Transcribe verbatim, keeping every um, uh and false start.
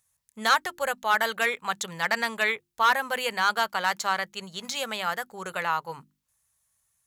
நாட்டுப்புற பாடல்கள் மற்றும் நடனங்கள் பாரம்பரிய நாகா கலாச்சாரத்தின் இன்றியமையாத கூறுகளாகும்.